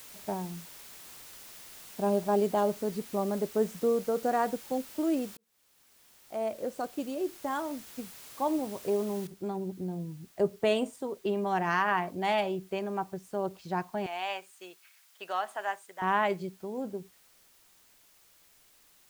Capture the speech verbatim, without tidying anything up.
Tá. Para revalidar o seu diploma depois do doutorado concluído. É, eu só queria então, se como eu não não não eu penso em morar, né, e tendo uma pessoa que já conhece, que gosta da cidade e tudo,